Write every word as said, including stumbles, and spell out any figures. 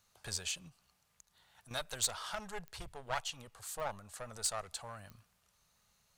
position, and that there's a hundred people watching you perform in front of this auditorium.